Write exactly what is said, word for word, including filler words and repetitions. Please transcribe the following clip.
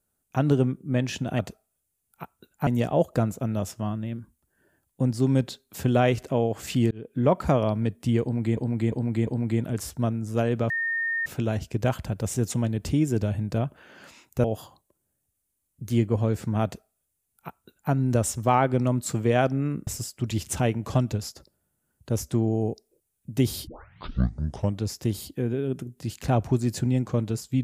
andere Menschen einen ja auch ganz anders wahrnehmen und somit vielleicht auch viel lockerer mit dir umgehen, umgehen, umgehen, umgehen, als man selber vielleicht gedacht hat. Das ist jetzt so meine These dahinter, dass auch dir geholfen hat, anders wahrgenommen zu werden, dass du dich zeigen konntest, dass du dich konntest, dich, äh, dich klar positionieren konntest, wie